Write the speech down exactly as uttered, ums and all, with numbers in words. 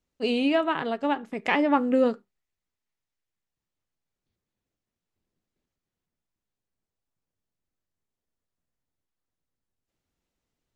Ý các bạn là các bạn phải cãi cho bằng được.